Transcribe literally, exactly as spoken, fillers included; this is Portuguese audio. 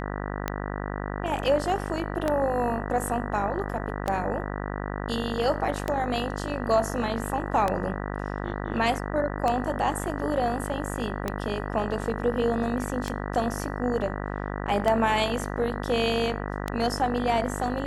É, eu já fui pro, pra São Paulo, capital, e eu particularmente gosto mais de São Paulo, Uhum. mas por conta da segurança em si, porque quando eu fui pro Rio eu não me senti tão segura, ainda mais porque meus familiares são